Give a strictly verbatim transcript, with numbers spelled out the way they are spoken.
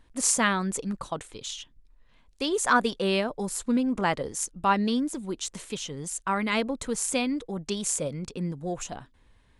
the sounds in codfish. These are the air or swimming bladders by means of which the fishes are enabled to ascend or descend in the water.